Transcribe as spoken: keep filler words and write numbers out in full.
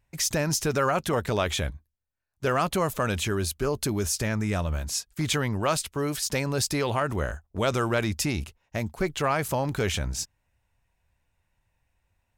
extends to their outdoor collection. Their outdoor furniture is built to withstand the elements, featuring rust-proof stainless steel hardware, weather-ready teak, and quick-dry foam cushions.